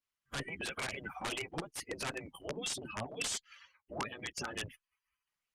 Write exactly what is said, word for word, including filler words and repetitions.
Man ihm sogar in Hollywood in seinem großen Haus, wo er mit seinen